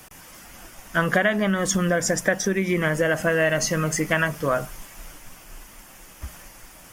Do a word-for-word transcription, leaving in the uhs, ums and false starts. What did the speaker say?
Encara que no és un dels estats originals de la Federació Mexicana actual.